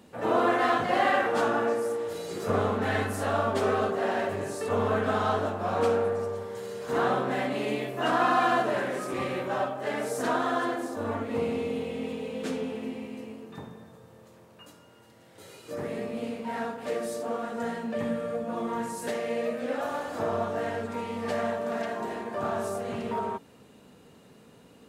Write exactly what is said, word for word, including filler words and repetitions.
Born out their hearts to romance a world that is torn all apart. How many fathers gave up their sons for me? Ringing out gifts for the newborn Savior, all that we have and their costly.